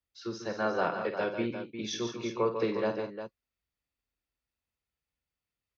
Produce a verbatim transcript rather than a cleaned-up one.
zuzena da eta bi isurkiko teilatuak ditu.